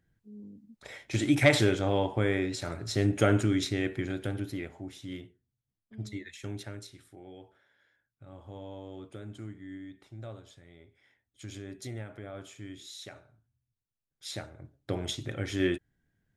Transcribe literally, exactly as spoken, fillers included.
嗯就是一开始的时候会想先专注一些，比如说专注自己的呼吸，自己的嗯胸腔起伏，然后专注于听到的声音，就是尽量不要去想想东西的，而是